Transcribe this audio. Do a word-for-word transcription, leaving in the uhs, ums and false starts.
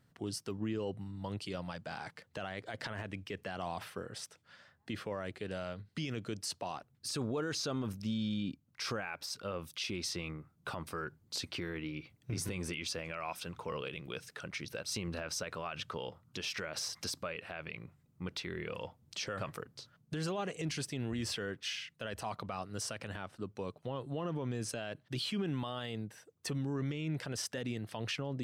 was the real monkey on my back that I, I kind of had to get that off first before I could uh, be in a good spot. So what are some of the traps of chasing comfort, security, these mm-hmm. things that you're saying are often correlating with countries that seem to have psychological distress despite having material sure. comforts? There's a lot of interesting research that I talk about in the second half of the book. One, one of them is that the human mind, to remain kind of steady and functional, the